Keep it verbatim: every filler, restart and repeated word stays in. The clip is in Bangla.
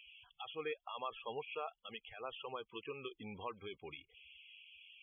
আসলে আমার সমস্যা, আমি খেলার সময় প্রচন্ড ইনভলভড হয়ে পড়ি।